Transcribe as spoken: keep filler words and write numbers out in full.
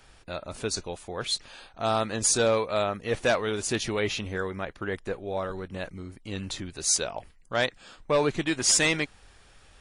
a physical force. Um, and so um, if that were the situation here, we might predict that water would net move into the cell, right? Well, we could do the same